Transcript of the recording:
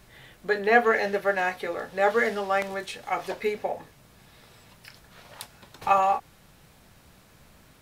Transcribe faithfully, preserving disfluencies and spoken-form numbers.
but never in the vernacular, never in the language of the people. Uh,